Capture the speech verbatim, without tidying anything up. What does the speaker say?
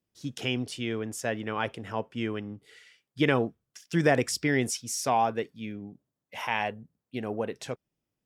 he came to you and said, you know, I can help you. And, you know, through that experience, he saw that you had, you know, what it took